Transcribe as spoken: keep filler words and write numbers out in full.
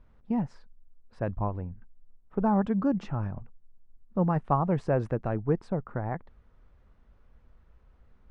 "Yes," said Pauline, "for thou art a good child, though my father says that thy wits are cracked."